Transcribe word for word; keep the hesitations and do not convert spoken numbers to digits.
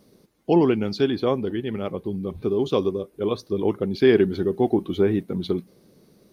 Oluline on sellise andega inimene ära tunda, teda usaldada ja lasta tal organiseerimisega koguduse ehitamisel